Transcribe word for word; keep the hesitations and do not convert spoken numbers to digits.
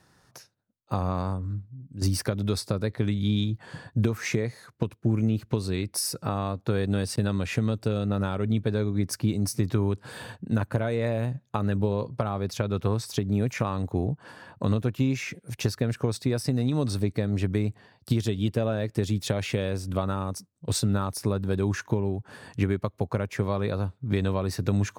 a získat dostatek lidí do všech podpůrných pozic, a to je jedno, jestli na M Š M T, na Národní pedagogický institut, na kraje, anebo právě třeba do toho středního článku. Ono totiž v českém školství asi není moc zvykem, že by ti ředitelé, kteří třeba šest, dvanáct, osmnáct let vedou školu, že by pak pokračovali a věnovali se tomu